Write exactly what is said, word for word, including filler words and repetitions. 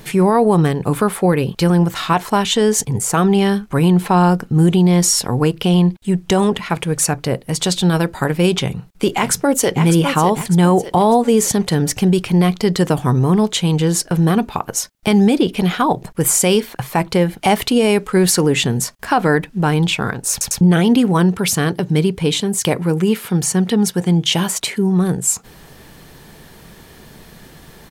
If you're a woman over forty dealing with hot flashes, insomnia, brain fog, moodiness, or weight gain, you don't have to accept it as just another part of aging. The experts at MIDI Health know all these symptoms can be connected to the hormonal changes of menopause. And MIDI can help with safe, effective, F D A-approved solutions covered by insurance. ninety-one percent of MIDI patients get relief from symptoms within just two months.